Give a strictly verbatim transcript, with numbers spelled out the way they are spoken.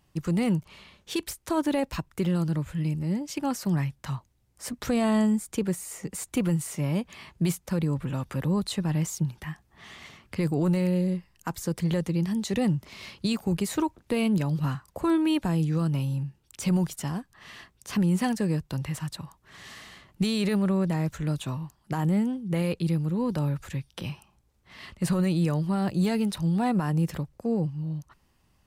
이분은 힙스터들의 밥 딜런으로 불리는 싱어송라이터 수프얀 스티브스, 스티븐스의 미스터리 오브 러브로 출발했습니다. 그리고 오늘 앞서 들려드린 한 줄은 이 곡이 수록된 영화 Call Me By Your Name 제목이자 참 인상적이었던 대사죠. 네 이름으로 날 불러줘. 나는 내 이름으로 널 부를게. 저는 이 영화 이야기는 정말 많이 들었고 뭐